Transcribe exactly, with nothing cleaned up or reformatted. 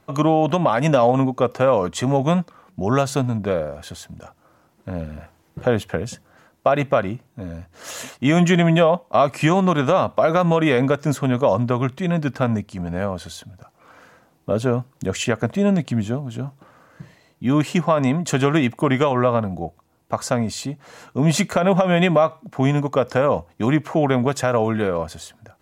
그로도 많이 나오는 것 같아요. 제목은 몰랐었는데 하셨습니다. 예, 페리스 페리스 빠리빠리. 예. 이은주님은요. 아 귀여운 노래다. 빨간 머리 앵 같은 소녀가 언덕을 뛰는 듯한 느낌이네요 하셨습니다. 맞아요. 역시 약간 뛰는 느낌이죠. 그죠? 유희화님 저절로 입꼬리가 올라가는 곡. 박상희 씨 음식하는 화면이 막 보이는 것 같아요. 요리 프로그램과 잘 어울려요 하셨습니다.